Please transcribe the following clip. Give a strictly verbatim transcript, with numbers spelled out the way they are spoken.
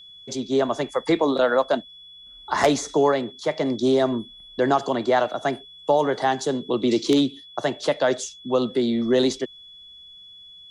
game. I think for people that are looking a high-scoring, kicking game, they're not going to get it. I think ball retention will be the key. I think kick-outs will be really strategic.